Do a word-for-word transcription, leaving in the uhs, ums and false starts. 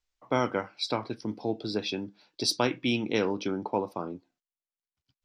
Berger started from pole position despite being ill during qualifying.